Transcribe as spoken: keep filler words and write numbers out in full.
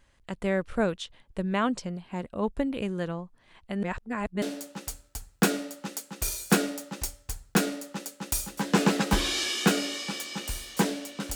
At their approach, the mountain had opened a little, and